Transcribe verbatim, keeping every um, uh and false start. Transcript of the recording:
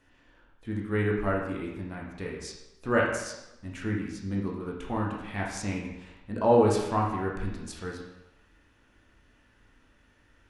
Through the greater part of the eighth and ninth days, threats, entreaties mingled with a torrent of half-sane and always frothy repentance for his